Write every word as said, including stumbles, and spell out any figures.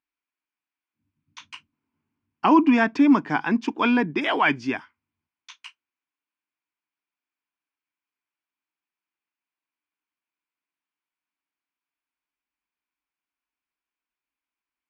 Audu ya taimaka an ci ƙwallo da yawa jiya.